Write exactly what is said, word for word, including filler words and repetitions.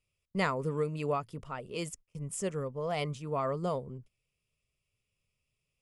Now the room you occupy is considerable, and you are alone.